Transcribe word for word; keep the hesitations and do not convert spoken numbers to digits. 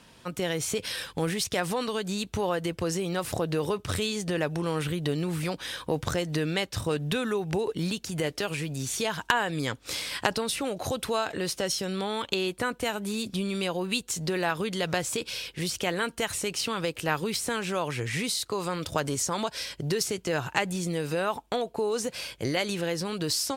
Intéressés ont jusqu'à vendredi pour déposer une offre de reprise de la boulangerie de Nouvion auprès de Maître Delobot, liquidateur judiciaire à Amiens. Attention au Crotoy, le stationnement est interdit du numéro huit de la rue de la Bassée jusqu'à l'intersection avec la rue Saint-Georges jusqu'au vingt-trois décembre de sept heures à dix-neuf heures. En cause, la livraison de cent